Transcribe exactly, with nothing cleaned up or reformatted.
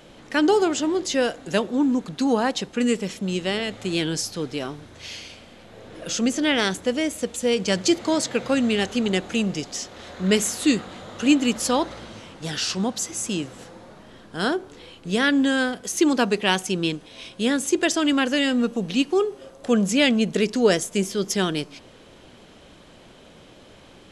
Ka ndodhur për shembull që dhe unë nuk dua që prindit e fëmijëve të jenë në studio. Shumicën e rasteve, sepse gjatë gjithë kohës kërkojnë miratimin e prindit, me sy, prindrit sot janë shumë obsesiv. Ë? Janë, si mund ta bëj krahasimin, janë si personi i marrëdhënieve me publikun kur nxjerr një drejtues të institucionit.